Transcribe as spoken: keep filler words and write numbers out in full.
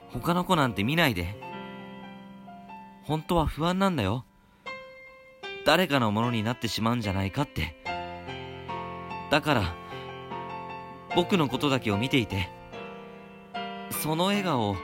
他の子なんて見ないで。本当は不安なんだよ。誰かのものになってしまうんじゃないかって。だから、僕のことだけを見ていて。その笑顔を